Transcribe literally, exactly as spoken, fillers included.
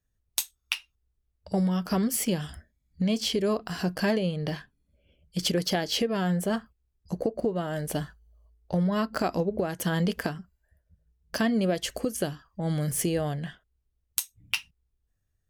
Omwakamusya n'ekiro aha kalenda, ekiro kya kibanza okw'okubanza omwaka obu gwatandika kandi nibakikuza omu nsi yoona.